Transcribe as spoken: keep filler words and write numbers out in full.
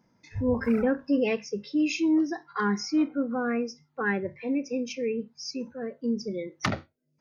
for conducting executions are supervised by the Penitentiary Superintendent.